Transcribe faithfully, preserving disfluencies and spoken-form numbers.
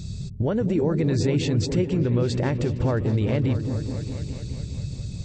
One of the organizations taking the most active part in the anti